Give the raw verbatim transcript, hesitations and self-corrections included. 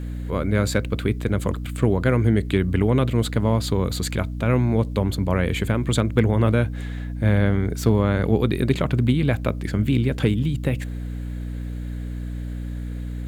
När jag har sett på Twitter när folk frågar om hur mycket belånade de ska vara så, så skrattar de åt dem som bara är tjugofem procent belånade. Eh, så, och det, det är klart att det blir lätt att liksom vilja ta i lite extra.